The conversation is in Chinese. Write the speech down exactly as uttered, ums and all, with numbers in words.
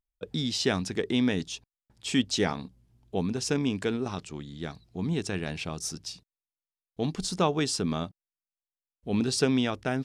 意象，这个 image 去讲我们的生命跟蜡烛一样，我们也在燃烧自己。我们不知道为什么我们的生命要担